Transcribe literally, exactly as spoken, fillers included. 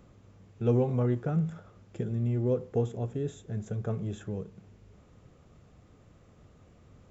Lorong Marican, Killiney Road Post Office and Sengkang East Road.